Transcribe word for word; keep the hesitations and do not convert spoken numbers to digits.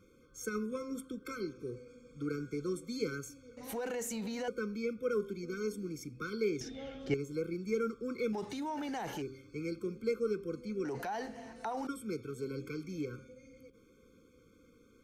San Juan Ustucalco, durante dos días, fue recibida también por autoridades municipales, quienes le rindieron un emotivo homenaje en el complejo deportivo local a unos metros de la alcaldía.